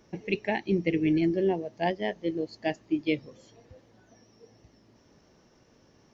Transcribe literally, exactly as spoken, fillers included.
África, interviniendo en la batalla de los Castillejos.